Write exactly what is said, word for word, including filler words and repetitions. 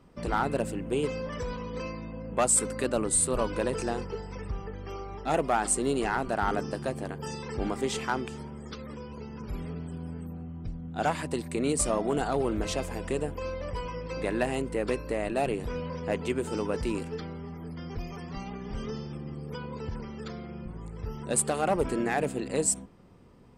العذرة في البيت بصت كده للصورة وقالت لها أربع سنين يا عذرة على الدكاترة ومفيش حمل. راحت الكنيسة وابونا أول ما شافها كده قال لها انت يا بنت يا لاريا هتجيبي فلوباتير. استغربت ان عرف الاسم